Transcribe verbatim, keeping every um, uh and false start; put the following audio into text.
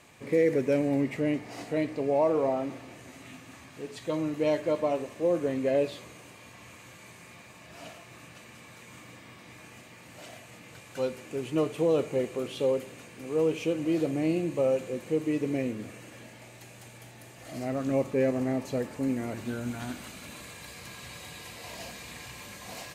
Okay, but then when we crank, crank the water on, it's coming back up out of the floor drain, guys. But there's no toilet paper, so it really shouldn't be the main, but it could be the main. And I don't know if they have an outside clean out here or not.